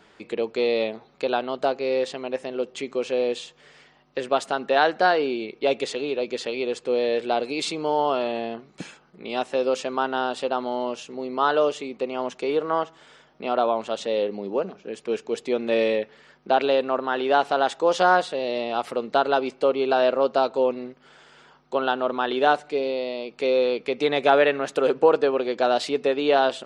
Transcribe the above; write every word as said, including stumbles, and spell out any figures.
Y creo que, que la nota que se merecen los chicos es, es bastante alta y, y hay que seguir, hay que seguir. Esto es larguísimo, eh, ni hace dos semanas éramos muy malos y teníamos que irnos, ni ahora vamos a ser muy buenos. Esto es cuestión de darle normalidad a las cosas, eh, afrontar la victoria y la derrota con, con la normalidad que, que, que tiene que haber en nuestro deporte, porque cada siete días